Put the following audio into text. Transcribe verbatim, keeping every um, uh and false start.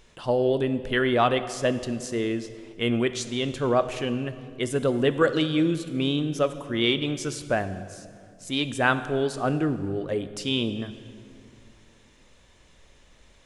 told in periodic sentences in which the interruption is a deliberately used means of creating suspense. See examples under Rule eighteen.